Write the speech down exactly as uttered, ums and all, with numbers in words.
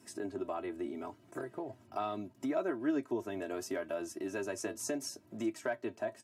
into the body of the email. Very cool. Um, the other really cool thing that O C R does is, as I said, since the extracted text